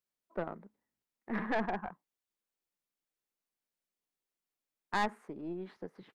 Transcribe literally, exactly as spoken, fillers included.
Pronto. Assista, assista.